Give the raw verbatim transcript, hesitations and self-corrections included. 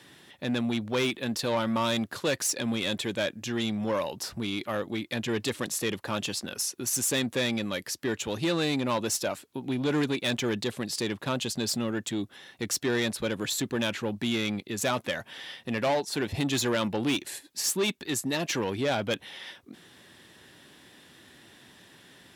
And then we wait until our mind clicks and we enter that dream world. We are we enter a different state of consciousness. It's the same thing in like spiritual healing and all this stuff. We literally enter a different state of consciousness in order to experience whatever supernatural being is out there. And it all sort of hinges around belief. Sleep is natural, yeah, but